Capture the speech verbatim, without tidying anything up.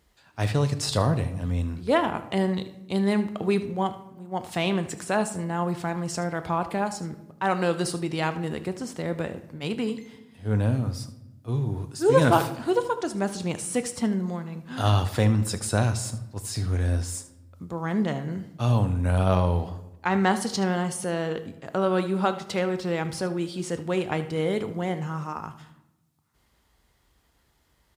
I feel like it's starting. I mean, yeah. And, and then we want, we want fame and success. And now we finally started our podcast, and I don't know if this will be the avenue that gets us there, but maybe. Who knows? Ooh, who the, fuck, of, who the fuck does message me at six ten in the morning? Oh, fame and success. Let's see who it is. Brendan. Oh, no. I messaged him and I said, "Lol, you hugged Taylor today. I'm so weak." He said, "Wait, I did? When? Haha."